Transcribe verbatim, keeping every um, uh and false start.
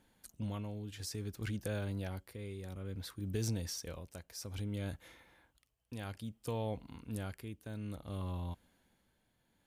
umanou, že si vytvoříte nějaký, já nevím, svůj biznis, jo, tak samozřejmě nějaký to, nějaký ten uh,